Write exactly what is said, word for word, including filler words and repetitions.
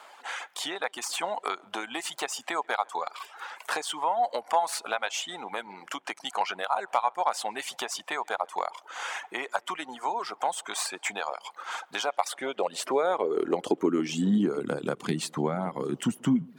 qui est la question de l'efficacité opératoire. Très souvent, on pense la machine, ou même toute technique en général, par rapport à son efficacité opératoire. Et à tous les niveaux, je pense que c'est une erreur. Déjà parce que dans l'histoire, l'anthropologie, la, la préhistoire, tout, tout,